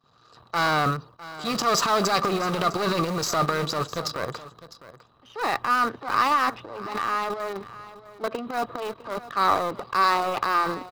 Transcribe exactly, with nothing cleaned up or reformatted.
Um, can you tell us how exactly you ended up living in the suburbs of Pittsburgh? Sure. Um, so I actually, when I was looking for a place post-college, I um,